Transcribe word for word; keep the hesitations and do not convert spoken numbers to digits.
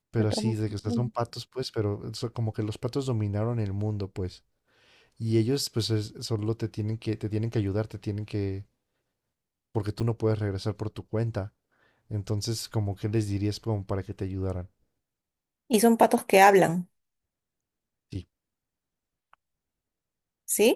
Pero sí, de que o sea, son patos, pues, pero eso, como que los patos dominaron el mundo, pues. Y ellos, pues, es- solo te tienen que, te tienen que ayudar, te tienen que, porque tú no puedes regresar por tu cuenta. Entonces, como que les dirías como para que te ayudaran. Y son patos que hablan, Sí, ¿sí?